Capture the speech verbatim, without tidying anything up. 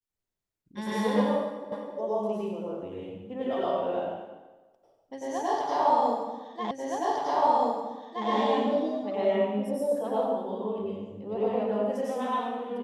بس إمم. التجربة بتبقى لطيفة برضه يعني فين الأب بقى؟ بالضبط آه، لأ يعني يعني برضه يعني قصص تخوّف والله يعني الواحد لو كذا سمعها كل